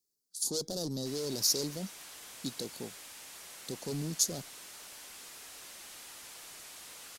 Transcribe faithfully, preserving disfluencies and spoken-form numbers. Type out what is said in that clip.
Fue para el medio de la selva y tocó, tocó mucho a